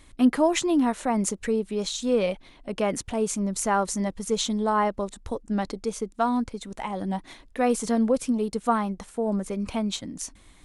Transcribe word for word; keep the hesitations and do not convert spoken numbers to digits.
and cautioning her friends the previous year against placing themselves in a position liable to put them at a disadvantage with Eleanor, Grace had unwittingly divined the former's intentions.